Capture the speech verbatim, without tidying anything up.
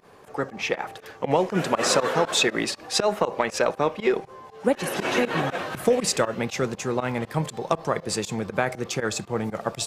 Grip and Shaft, and welcome to my self-help series, Self-Help Myself Help You. Register treatment. Before we start, make sure that you're lying in a comfortable upright position with the back of the chair supporting your upper